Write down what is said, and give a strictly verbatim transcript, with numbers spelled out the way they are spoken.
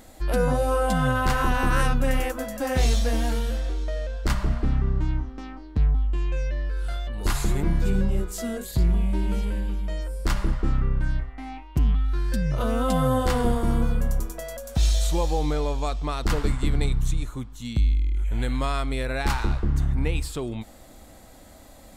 Oh, baby, baby. Musím ti něco říct. Oh. Slovo milovat má tolik divných příchutí. Nemám je rád, nejsou